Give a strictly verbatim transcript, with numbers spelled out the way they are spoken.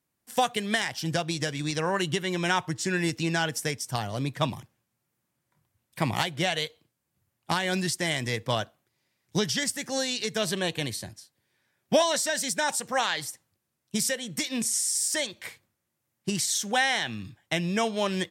fucking match in W W E. They're already giving him an opportunity at the United States title. I mean, come on. Come on, I get it. I understand it, but logistically, it doesn't make any sense. Wallace says he's not surprised. He said he didn't sink. He swam, and no one